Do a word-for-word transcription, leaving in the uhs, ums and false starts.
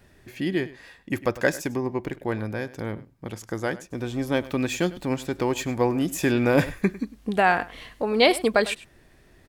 эфире, и в подкасте было бы прикольно, да, это рассказать. Я даже не знаю, кто начнет, потому что это очень волнительно. Да, у меня есть небольшой